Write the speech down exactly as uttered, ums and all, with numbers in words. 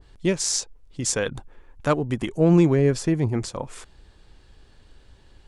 Yes, he said, that will be the only way of saving himself.